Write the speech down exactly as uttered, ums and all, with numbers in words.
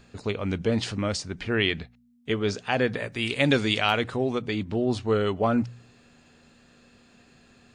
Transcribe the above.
on the bench for most of the period. It was added at the end of the article that the Bulls were one